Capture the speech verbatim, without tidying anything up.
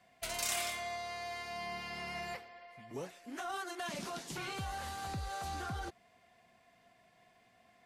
What? 너는 나의 꽃이야.